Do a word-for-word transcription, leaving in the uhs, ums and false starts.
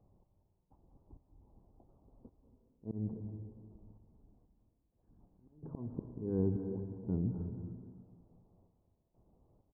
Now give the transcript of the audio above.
And the main concept here is, for instance,